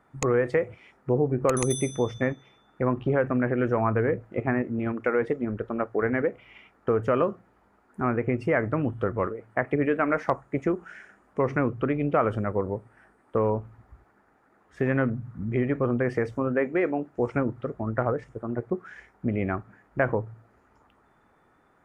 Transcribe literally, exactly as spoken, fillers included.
রয়েছে বহু বিকল্প ভিত্তিক প্রশ্নের এবং কীভাবে তোমরা সেগুলো জমা দেবে এখানে নিয়মটা রয়েছে, নিয়মটা তোমরা পড়ে নেবে। তো চলো আমরা দেখেছি একদম উত্তর পর্বে। একটি ভিডিওতে আমরা সব কিছু প্রশ্নের উত্তরই কিন্তু আলোচনা করব, তো সেজন্য ভিডিওটি প্রথম থেকে শেষ পর্যন্ত দেখবে এবং প্রশ্নের উত্তর কোনটা হবে সেটা তোমরা একটু মিলিয়ে নাও। দেখো